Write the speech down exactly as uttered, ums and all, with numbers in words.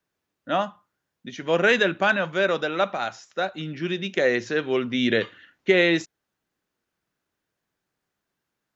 no, dici: "Vorrei del pane, ovvero della pasta", in giuridichese vuol dire che